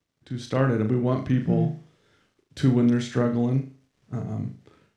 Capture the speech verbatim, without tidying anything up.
to start it. And we want people mm-hmm. to, when they're struggling, um,